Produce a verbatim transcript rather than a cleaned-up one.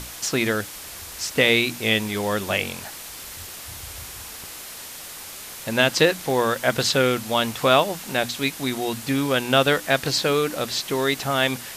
leader, stay in your lane. And that's it for episode one twelve. Next week we will do another episode of Storytime